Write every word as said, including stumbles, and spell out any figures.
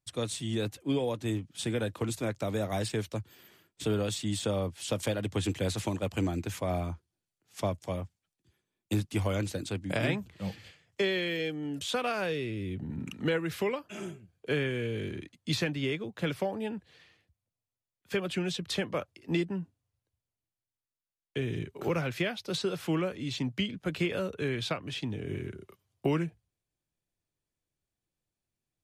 skal godt sige, at udover det sikkert er et kunstværk, der er ved at rejse efter, så vil jeg også sige, så, så falder det på sin plads at få en reprimande fra, fra, fra de højere instanser i byen. Ja, ikke? Jo. Øh, så er der øh, Mary Fuller øh, i San Diego, Californien, femogtyvende september nitten otteoghalvfjerds, der sidder Fuller i sin bil parkeret øh, sammen med sine øh, otte